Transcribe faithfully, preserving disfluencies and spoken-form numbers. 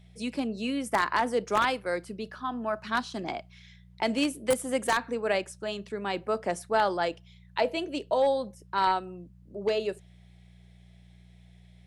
You can use that as a driver to become more passionate. And these, this is exactly what I explained through my book as well. Like, I think the old um, way of